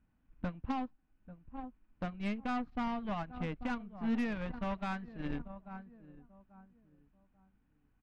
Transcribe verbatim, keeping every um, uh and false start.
等泡等泡等年糕稍软且酱汁略为收干时，